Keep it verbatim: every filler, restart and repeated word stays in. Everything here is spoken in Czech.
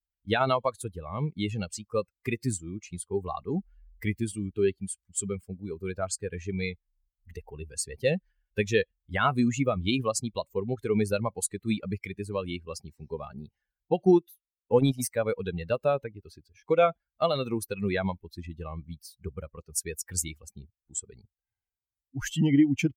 Já naopak, co dělám, je, že například kritizuju čínskou vládu, kritizuju to, jakým způsobem fungují autoritářské režimy kdekoliv ve světě. Takže já využívám jejich vlastní platformu, kterou mi zdarma poskytují, abych kritizoval jejich vlastní fungování. Pokud oni získávají ode mě data, tak je to sice škoda, ale na druhou stranu já mám pocit, že dělám víc dobra pro ten svět skrz jejich vlastní působení. Už ti někdy účet